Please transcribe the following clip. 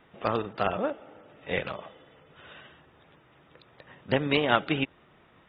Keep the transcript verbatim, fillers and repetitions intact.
පහසුතාව එනවා. දැන් මේ අපි